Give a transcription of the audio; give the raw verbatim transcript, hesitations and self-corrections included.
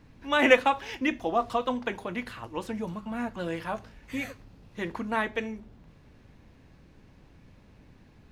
ไม่นะครับนี่ผมว่าเขาต้องเป็นคนที่ขาดรสนิยมมากๆเลยครับนี่เห็นคุณนายเป็น